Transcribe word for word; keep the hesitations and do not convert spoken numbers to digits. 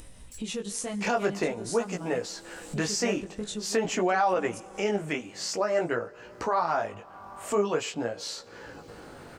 coveting, wickedness, deceit, sensuality, envy, slander, pride, foolishness.